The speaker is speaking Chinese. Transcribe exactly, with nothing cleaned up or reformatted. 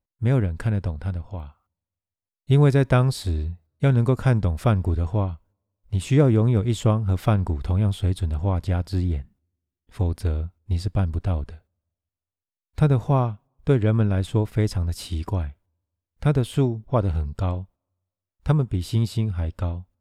没有人看得懂他的话。因为在当时，要能够看懂梵谷的画，你需要拥有一双和梵谷同样水准的画家之眼，否则你是办不到的。他的画对人们来说非常的奇怪，他的树画得很高，它们比星星还高，